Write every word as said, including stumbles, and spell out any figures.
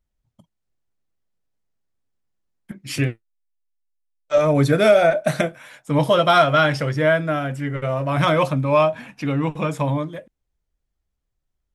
是。呃，我觉得怎么获得八百万，首先呢，这个网上有很多这个如何从